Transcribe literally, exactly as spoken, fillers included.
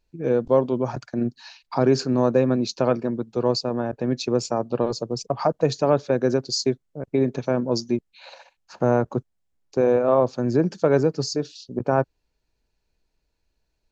آه، برضو الواحد كان حريص إن هو دايما يشتغل جنب الدراسة، ما يعتمدش بس على الدراسة بس، أو حتى يشتغل في أجازات الصيف، أكيد أنت فاهم قصدي. فكنت اه فنزلت في أجازات الصيف بتاعت